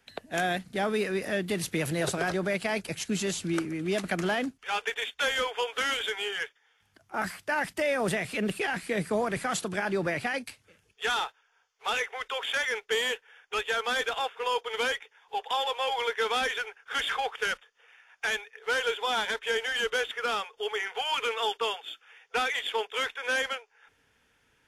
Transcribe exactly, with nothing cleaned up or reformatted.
Uh, ja, wie, wie, uh, dit is Peer van Eersel Radio Bergijk. Excuses, wie, wie, wie heb ik aan de lijn? Ja, dit is Theo van Deurzen hier. Ach, dag Theo zeg, een graag gehoorde gast op Radio Bergijk. Ja, maar ik moet toch zeggen, Peer, dat jij mij de afgelopen week op alle mogelijke wijzen geschokt hebt. En weliswaar heb jij nu je best gedaan om in woorden althans daar iets van terug te nemen.